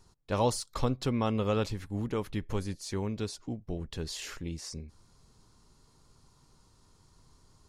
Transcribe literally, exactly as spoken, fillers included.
Daraus konnte man relativ gut auf die Position des U-Bootes schließen.